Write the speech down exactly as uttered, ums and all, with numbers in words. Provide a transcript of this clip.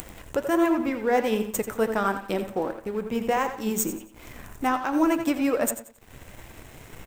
But then I would be ready to click on import. It would be that easy. Now I want to give you a